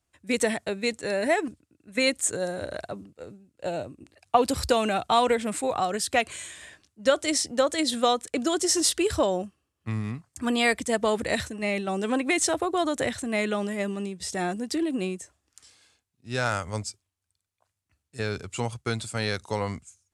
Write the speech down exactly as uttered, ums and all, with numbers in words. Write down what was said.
witte, wit, uh, hè, wit uh, uh, autochtone ouders en voorouders. Kijk, dat is, dat is wat... Ik bedoel, het is een spiegel. Mm-hmm. Wanneer ik het heb over de echte Nederlander. Want ik weet zelf ook wel dat de echte Nederlander helemaal niet bestaat. Natuurlijk niet. Ja, want uh, op sommige punten van je column